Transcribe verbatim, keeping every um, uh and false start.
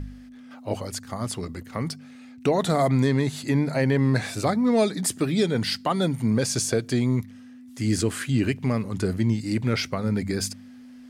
auch als Karlsruhe bekannt. Dort haben nämlich in einem, sagen wir mal, inspirierenden, spannenden Messesetting die Sophie Rickmann und der Winnie Ebner spannende Gäste